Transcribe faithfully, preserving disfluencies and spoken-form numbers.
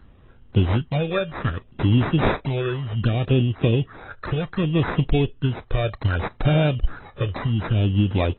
Visit my website, jesus stories dot info, click on the Support This Podcast tab, and choose how you'd like